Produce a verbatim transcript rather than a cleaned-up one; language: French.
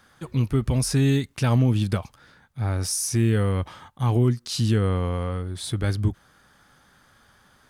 On peut penser clairement au Vif d'Or. Euh, c'est euh, un rôle qui euh, se base beaucoup